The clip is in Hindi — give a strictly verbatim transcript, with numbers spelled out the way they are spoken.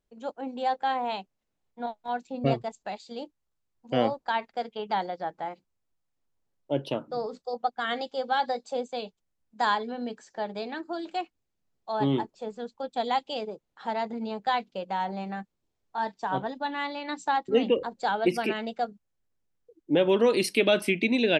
जो इंडिया का है, नॉर्थ इंडिया हाँ। का स्पेशली, हाँ। वो काट करके डाला जाता है। अच्छा। तो उसको पकाने के बाद अच्छे से दाल में मिक्स कर देना घोल के, और हम्म। अच्छे से उसको चला के हरा धनिया काट के डाल लेना, और चावल अच्छा। बना लेना साथ नहीं में। तो अब चावल इसके बनाने का, मैं बोल रहा हूँ इसके बाद सीटी नहीं लगानी?